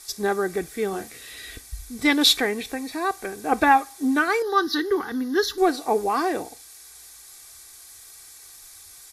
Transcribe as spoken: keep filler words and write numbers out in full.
It's never a good feeling. Then a strange things happened. About nine months into it, I mean, this was a while.